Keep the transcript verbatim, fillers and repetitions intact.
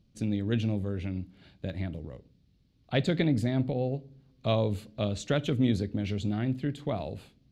It's in the original version that Handel wrote. I took an example of a stretch of music, measures nine through twelve,